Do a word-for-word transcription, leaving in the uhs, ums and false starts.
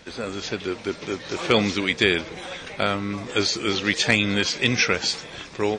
As I said, the, the, the films that we did um, has, has retained this interest for all,